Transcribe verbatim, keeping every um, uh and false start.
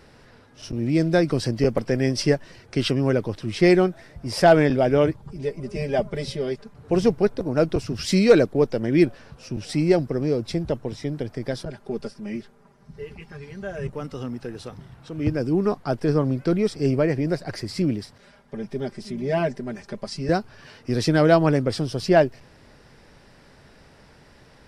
su vivienda y con sentido de pertenencia, que ellos mismos la construyeron y saben el valor y le, y le tienen el aprecio a esto. Por supuesto, con un alto subsidio a la cuota MEVIR, subsidia un promedio de ochenta por ciento en este caso a las cuotas MEVIR. ¿Estas viviendas de cuántos dormitorios son? Son viviendas de uno a tres dormitorios y hay varias viviendas accesibles, por el tema de accesibilidad, el tema de la discapacidad, y recién hablábamos de la inversión social.